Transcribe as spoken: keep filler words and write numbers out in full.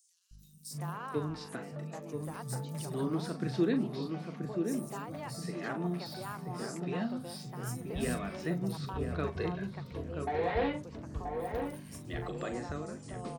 constante, constante. No nos apresuremos, no nos apresuremos. Seamos confiados y avancemos con cautela, con cautela. ¿Me acompañas ahora?